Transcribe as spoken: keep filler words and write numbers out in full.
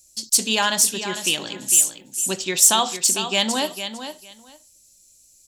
to be honest with your feelings, with yourself to begin with,